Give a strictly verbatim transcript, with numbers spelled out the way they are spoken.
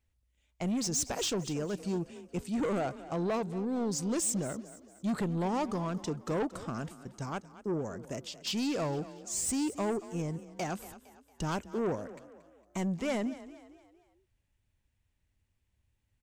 And here's a special deal. If, you, if you're a, a Love Rules listener, you can log on to go conf dot org. That's G O C O N F dot org. And then